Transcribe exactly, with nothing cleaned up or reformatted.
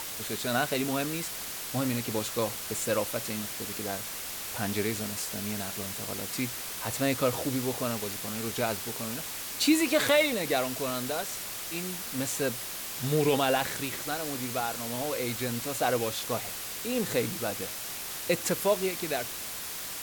باشگاه نه خیلی مهم نیست. مهم اینه که باشگاه به صرافت این افتاده که در پنجره زمستانی نقل و انتقالاتی حتما یه کار خوبی بکنه، بازیکنان رو جذب بکنه. اینا چیزی که خیلی نگران کننده است این مثل مور و ملخ ریختن مدیر برنامه‌ها و ایجنت‌ها سر باشگاهه. این خیلی بده. اتفاقیه که در